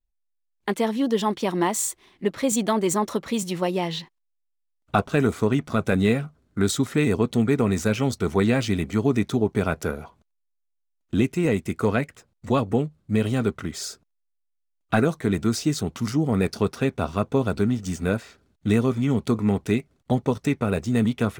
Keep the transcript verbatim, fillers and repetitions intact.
Interview de Jean-Pierre Mas, le président des entreprises du voyage. Après l'euphorie printanière, le soufflet est retombé dans les agences de voyage et les bureaux des tours opérateurs. L'été a été correct, voire bon, mais rien de plus. Alors que les dossiers sont toujours en net retrait par rapport à deux mille dix-neuf, les revenus ont augmenté, emportés par la dynamique inflationniste.